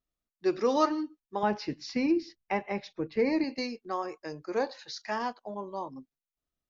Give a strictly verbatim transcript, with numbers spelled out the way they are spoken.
De bruorren meitsje tsiis en eksportearje dy nei in grut ferskaat oan lannen.